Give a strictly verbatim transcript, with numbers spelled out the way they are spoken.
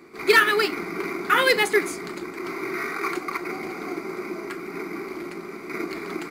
Get out of my way! Out of my way, bastards!